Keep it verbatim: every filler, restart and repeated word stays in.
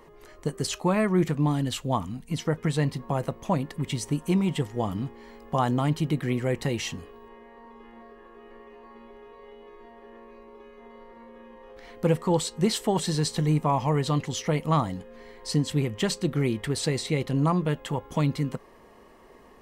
that the square root of minus one is represented by the point which is the image of one by a ninety degree rotation. But of course this forces us to leave our horizontal straight line, since we have just agreed to associate a number to a point in the